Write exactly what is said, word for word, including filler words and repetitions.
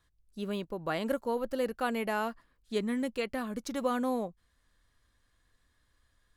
இவன் இப்போ பயங்கர கோவத்துல இருக்கானேடா, என்னன்னு கேட்டா அடிச்சிடுவானோ?